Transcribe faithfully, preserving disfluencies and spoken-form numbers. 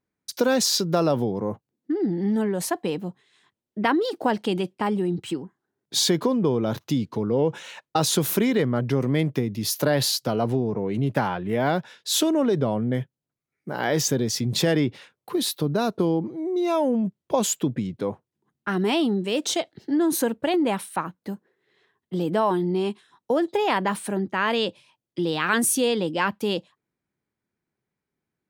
Stress da lavoro. Mm, non lo sapevo. Dammi qualche dettaglio in più. Secondo l'articolo, a soffrire maggiormente di stress da lavoro in Italia sono le donne. A essere sinceri, questo dato mi ha un po' stupito. A me invece non sorprende affatto. Le donne, oltre ad affrontare le ansie legate